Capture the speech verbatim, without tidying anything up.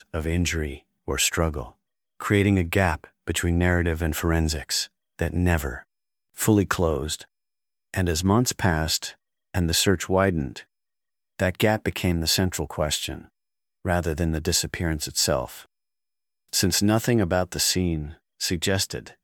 of injury or struggle, creating a gap between narrative and forensics that never fully closed. And as months passed and the search widened, that gap became the central question, rather than the disappearance itself. Since nothing about the scene suggested